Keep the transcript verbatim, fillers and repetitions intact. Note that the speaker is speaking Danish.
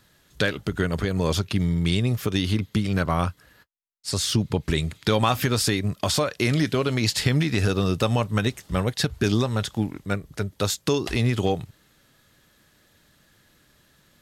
Dal begynder på en måde også at give mening, fordi hele bilen er bare så super blink. Det var meget fedt at se den. Og så endelig, det var det mest hemmelige, de havde dernede. Der måtte man ikke, man måtte ikke tage billeder. Man skulle, man, den, der stod inde i et rum